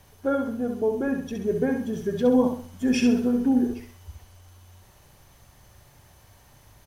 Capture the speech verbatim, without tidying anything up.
W pewnym momencie nie będziesz wiedziała, gdzie się znajdujesz.